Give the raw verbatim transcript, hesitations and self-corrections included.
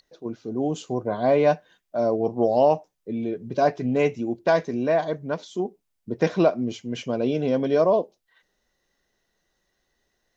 والفلوس والرعايه آه، والرعاه اللي بتاعت النادي وبتاعت اللاعب نفسه بتخلق مش مش ملايين، هي مليارات.